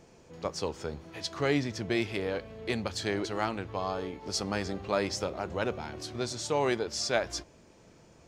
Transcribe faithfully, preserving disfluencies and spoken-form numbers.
that sort of thing. It's crazy to be here in Batu, surrounded by this amazing place that I'd read about. There's a story that's set